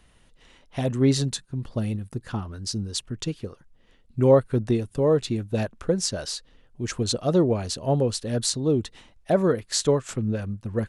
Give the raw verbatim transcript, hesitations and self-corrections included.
had reason to complain of the commons in this particular, nor could the authority of that princess, which was otherwise almost absolute, ever extort from them the